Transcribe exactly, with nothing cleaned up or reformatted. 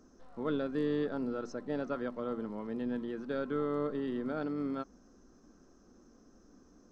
هو الذي أنزل السكينة في قلوب المؤمنين ليزدادوا إيمانا